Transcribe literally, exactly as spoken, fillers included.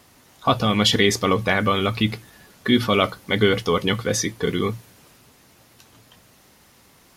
Hatalmas rézpalotában lakik, kőfalak meg őrtornyok veszik körül.